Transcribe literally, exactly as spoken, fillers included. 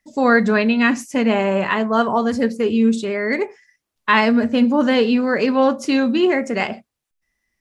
for joining us today. I love all the tips that you shared. I'm thankful that you were able to be here today.